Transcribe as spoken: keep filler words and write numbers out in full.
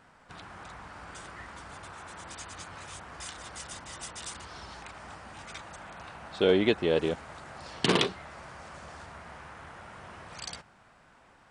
So you get the idea.